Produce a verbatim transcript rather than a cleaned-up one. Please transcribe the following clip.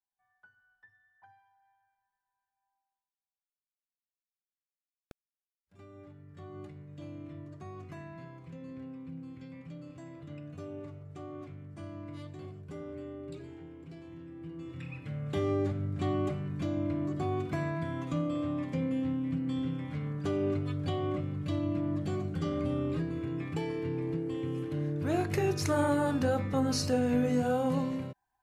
Records lined up on the stereo.